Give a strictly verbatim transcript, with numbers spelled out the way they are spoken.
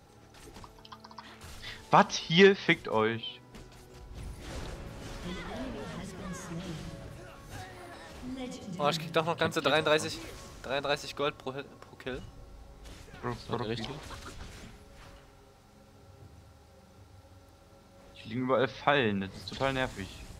Was hier? Fickt euch. Oh, ich krieg doch noch ganze dreiunddreißig, dreiunddreißig Gold pro, pro Kill. Hier liegen überall Fallen, das ist total nervig.